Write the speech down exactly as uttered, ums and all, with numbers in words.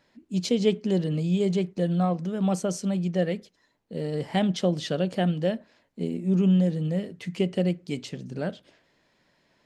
içeceklerini, yiyeceklerini aldı ve masasına giderek e, hem çalışarak hem de e, ürünlerini tüketerek geçirdiler.